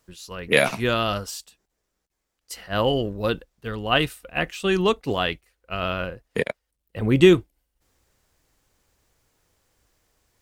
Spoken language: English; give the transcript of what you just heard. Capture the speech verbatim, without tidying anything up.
like yeah. just tell what their life actually looked like. Uh, yeah. And we do.